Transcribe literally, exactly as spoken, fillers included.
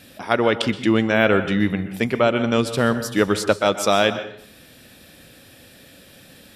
How do I keep doing that, or do you even think about it in those terms? Do you ever step outside?